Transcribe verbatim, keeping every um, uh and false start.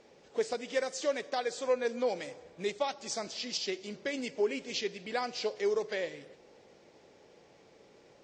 Questa dichiarazione è tale solo nel nome, nei fatti sancisce impegni politici e di bilancio europei.